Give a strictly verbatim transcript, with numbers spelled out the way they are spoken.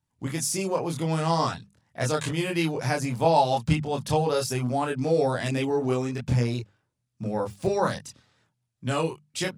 we could see what was going on. As our community has evolved, people have told us they wanted more and they were willing to pay more for it. No, Chip